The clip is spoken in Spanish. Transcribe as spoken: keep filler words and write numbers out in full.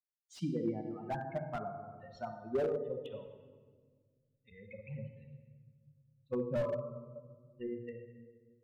Siberiano, Alaska, Palamonte, Samoyed, Chau Chau. Eh, creo que es este. Chau Chau. Sí, sí.